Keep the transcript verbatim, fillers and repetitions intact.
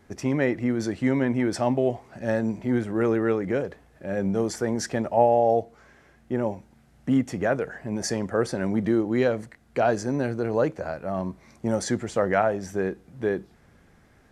The teammate, he was a human, he was humble, and he was really, really good. And those things can all, you know, be together in the same person. And we do, we have guys in there that are like that. Um, you know, superstar guys that, that